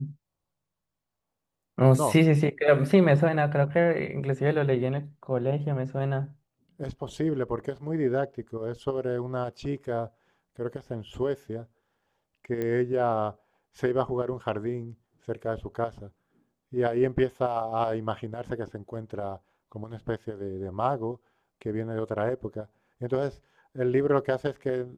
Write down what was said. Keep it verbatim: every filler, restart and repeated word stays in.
Oh, sí, No, sí, sí, creo- sí, me suena, creo que inclusive lo leí en el colegio, me suena. es posible porque es muy didáctico. Es sobre una chica, creo que es en Suecia, que ella se iba a jugar a un jardín cerca de su casa y ahí empieza a imaginarse que se encuentra como una especie de, de mago que viene de otra época. Y entonces el libro lo que hace es que